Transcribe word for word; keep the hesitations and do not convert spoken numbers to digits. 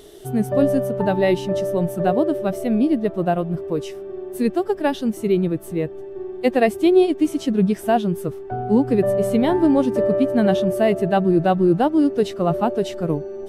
Сосна используется подавляющим числом садоводов во всем мире для плодородных почв. Цветок окрашен в сиреневый цвет. Это растение и тысячи других саженцев, луковиц и семян вы можете купить на нашем сайте дабл ю дабл ю дабл ю точка лофа точка ру.